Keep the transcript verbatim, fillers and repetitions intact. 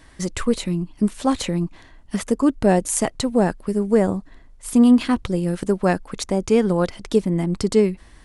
was a twittering and fluttering as the good birds set to work with a will, singing happily over the work which their dear Lord had given them to do.